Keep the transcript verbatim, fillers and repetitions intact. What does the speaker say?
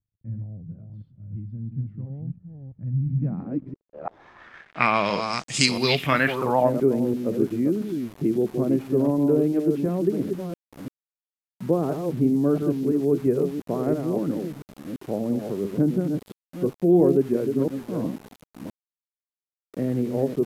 and all this. He's in control, and he's got. Uh, he will punish the wrongdoing of the Jews. He will punish the wrongdoing of the Chaldeans. But he mercifully will give five warnings, calling for repentance before the judgment comes. And he also